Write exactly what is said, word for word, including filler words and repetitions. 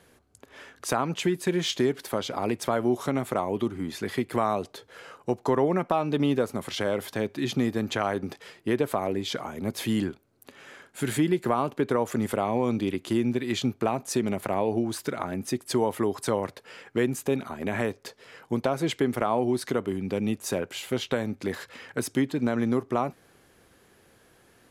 Gesamtschweizerisch stirbt fast alle zwei Wochen eine Frau durch häusliche Gewalt. Ob die Corona-Pandemie das noch verschärft hat, ist nicht entscheidend. Jeder Fall ist einer zu viel. Für viele gewaltbetroffene Frauen und ihre Kinder ist ein Platz in einem Frauenhaus der einzige Zufluchtsort, wenn es denn einen hat. Und das ist beim Frauenhaus Graubünden nicht selbstverständlich. Es bietet nämlich nur Platz